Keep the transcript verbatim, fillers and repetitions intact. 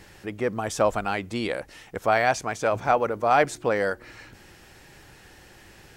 To give myself an idea. If I ask myself, how would a vibes player